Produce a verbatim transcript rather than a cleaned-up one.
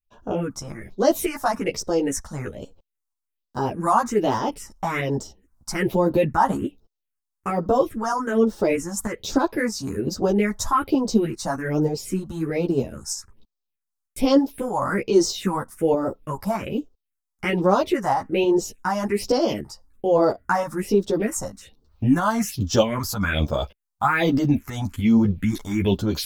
Oh dear. Let's see if I can explain this clearly. Uh, Roger that and ten four good buddy are both well-known phrases that truckers use when they're talking to each other on their C B radios. ten four is short for okay, and Roger that means I understand or I have received your message. Nice job, Samantha. I didn't think you would be able to explain